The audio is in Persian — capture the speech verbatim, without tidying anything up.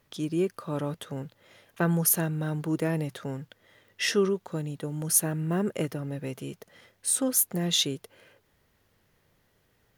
گیری کاراتون و مصمم بودنتون شروع کنید و مصمم ادامه بدید. سست نشید.